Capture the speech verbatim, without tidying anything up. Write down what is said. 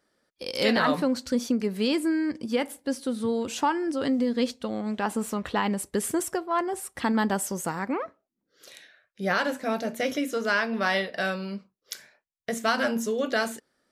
in genau. Anführungsstrichen gewesen. Jetzt bist du so schon so in die Richtung, dass es so ein kleines Business geworden ist. Kann man das so sagen? Ja, das kann man tatsächlich so sagen, weil ähm, es war dann so, dass